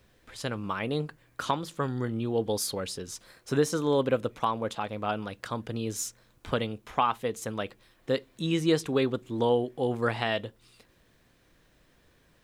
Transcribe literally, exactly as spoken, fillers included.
percent of mining comes from renewable sources. So this is a little bit of the problem we're talking about in like companies putting profits and like the easiest way with low overhead